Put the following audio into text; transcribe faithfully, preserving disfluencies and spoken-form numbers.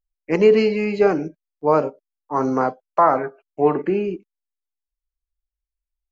Any revision work on my part would be